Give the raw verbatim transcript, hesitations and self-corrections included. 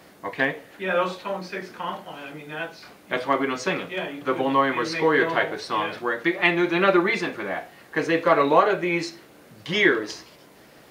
Okay? Yeah, those tone six comp line, I mean, that's... That's why we don't sing them. Yeah, you the Vonoyam or Scoyer type of songs. Yeah. Where, and there's another reason for that. Because they've got a lot of these gears